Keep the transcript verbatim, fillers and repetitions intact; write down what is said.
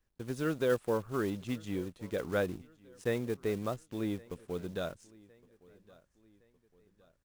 The visitor therefore hurried Jijiu to get ready, saying that they must leave before the dusk.